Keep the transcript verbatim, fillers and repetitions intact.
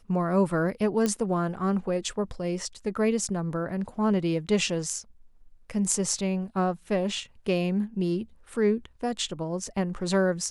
Moreover, it was the one on which were placed the greatest number and quantity of dishes, consisting of fish, game, meat, fruit, vegetables, and preserves.